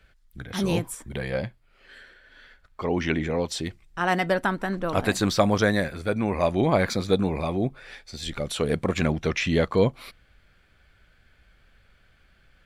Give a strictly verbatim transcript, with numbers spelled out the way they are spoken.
kde a jsou, nic. Kde je. Kroužili žraloci. Ale nebyl tam ten dole. A teď jsem samozřejmě zvednul hlavu a jak jsem zvednul hlavu, jsem si říkal, co je, proč neútočí jako.